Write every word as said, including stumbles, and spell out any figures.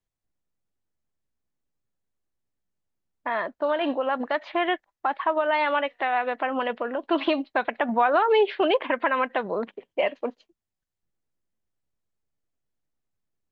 হ্যাঁ, তোমার এই গোলাপ গাছের কথা বলায় আমার একটা ব্যাপার মনে পড়লো। তুমি ব্যাপারটা বলো, আমি শুনি, তারপর আমারটা বলছি, শেয়ার করছি।